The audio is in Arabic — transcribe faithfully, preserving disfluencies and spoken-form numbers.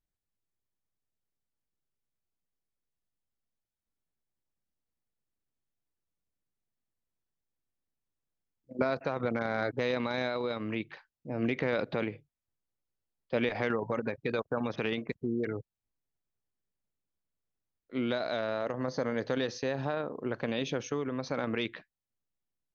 لا يا صاحبي، انا جايه معايا قوي امريكا. امريكا يا ايطاليا. ايطاليا حلوه برضك كده وفيها مصريين كتير. لا، آه، اروح مثلا ايطاليا سياحه، لكن عيشه وشغل مثلا امريكا.